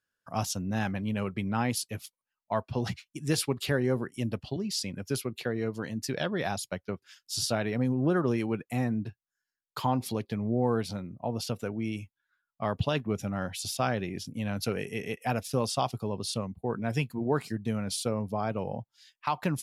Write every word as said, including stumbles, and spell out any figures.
us and them. And, you know, it'd be nice if our police, this would carry over into policing, if this would carry over into every aspect of society. I mean, literally it would end conflict and wars and all the stuff that we are plagued with in our societies, you know, and so it, it, at a philosophical level is so important. I think the work you're doing is so vital. How can